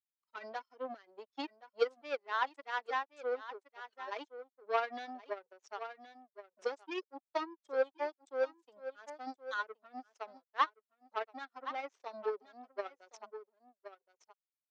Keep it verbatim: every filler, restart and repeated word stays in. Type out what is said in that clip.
खण्डहरूमा लिखित यसले राज राजा चोलको कथालाई वर्णन गर्दछ जसले उत्तम चोलको चोल सिंहासन आरोहण सम्मका घटनाहरूलाई सम्बोधन गर्दछ।